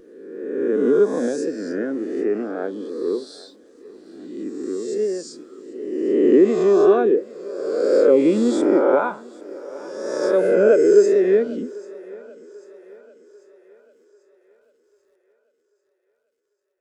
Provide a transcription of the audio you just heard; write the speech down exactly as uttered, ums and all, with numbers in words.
Eu dizendo que é milagre de Deus. Que Deus é esse? Ele diz, olha, se alguém me explicar, se alguém da vida seria aqui.